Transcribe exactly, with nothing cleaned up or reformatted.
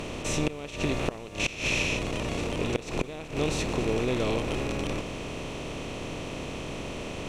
Sim, eu acho que ele crouch. Ele vai se curar? Não se curou, legal.